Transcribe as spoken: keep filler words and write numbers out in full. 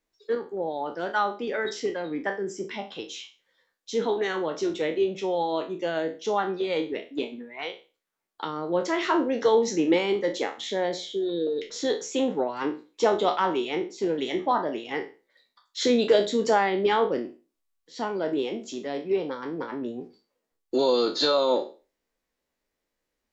所以我得到第二次的 redundancy package 之后呢，我就决定做一个专业演演员。啊、呃，我在《Hungry Ghost》里面的角色是是姓阮，叫做阿莲，是莲花的莲，是一个住在 Melbourne 上了年纪的越南难民。我叫